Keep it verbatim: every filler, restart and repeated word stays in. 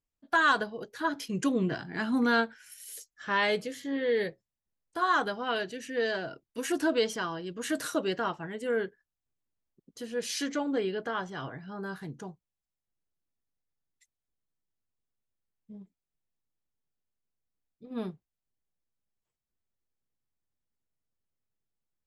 大的话它挺重的，然后呢，还就是大的话就是不是特别小，也不是特别大，反正就是就是适中的一个大小，然后呢很重。嗯嗯